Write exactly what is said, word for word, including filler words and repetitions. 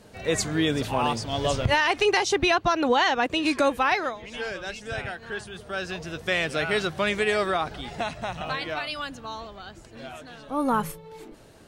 It's really funny. Awesome. I love that. I think that should be up on the web. I think it'd go viral. It should. That should be like our Christmas present to the fans. Like, here's a funny video of Rocky. Find funny ones of all of us. Yeah. Olaf.